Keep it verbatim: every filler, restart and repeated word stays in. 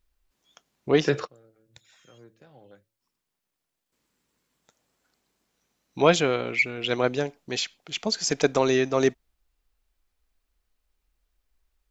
Oui, Peut-être euh, l'Angleterre en vrai. moi je, je- j'aimerais bien, mais je, je pense que c'est peut-être dans les, dans les